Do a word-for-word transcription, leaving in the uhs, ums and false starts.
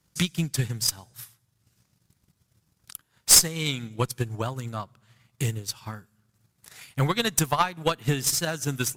speaking to himself, saying what's been welling up in his heart. And we're going to divide what he says in this